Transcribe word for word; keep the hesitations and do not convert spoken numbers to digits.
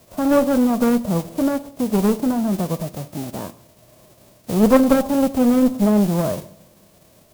상호 협력을 더욱 심화시키기를 희망한다고 밝혔습니다. 일본과 필리핀은 지난 유월